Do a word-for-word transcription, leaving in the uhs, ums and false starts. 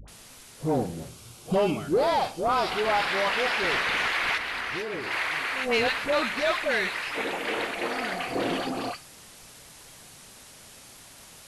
Homer. Homer. Yes, right, you have more history. Really? Hey, let's go Jokers!